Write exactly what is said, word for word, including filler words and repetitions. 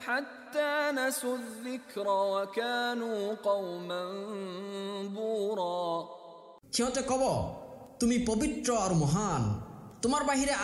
حتى نسوا الذكر وكانوا قوما بورا। সিহঁতে ক'ব তুমি পবিত্ৰ আৰু মহান, তোমাৰ বাহিৰে